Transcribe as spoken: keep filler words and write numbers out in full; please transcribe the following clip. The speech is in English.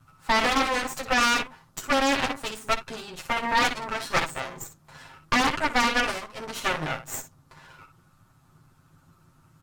Follow our Instagram, Twitter, and Facebook page for more English lessons. I'll provide a link in the show notes.